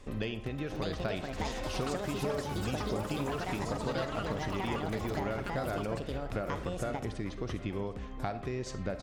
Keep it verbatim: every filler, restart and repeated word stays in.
de incendios forestais. Son oficios discontinuos que incorpora a Consellería do Medio Rural cada ano para reforzar este dispositivo antes da